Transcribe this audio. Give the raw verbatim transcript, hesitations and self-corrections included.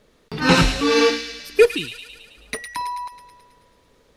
Spiffy!